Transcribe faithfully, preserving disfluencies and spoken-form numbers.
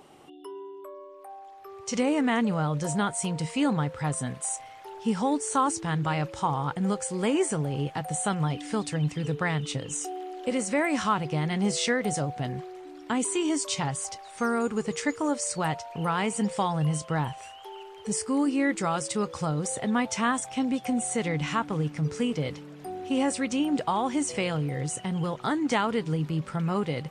Today Emmanuel does not seem to feel my presence. He holds Saucepan by a paw and looks lazily at the sunlight filtering through the branches. It is very hot again and his shirt is open. I see his chest, furrowed with a trickle of sweat, rise and fall in his breath. The school year draws to a close and my task can be considered happily completed. He has redeemed all his failures and will undoubtedly be promoted,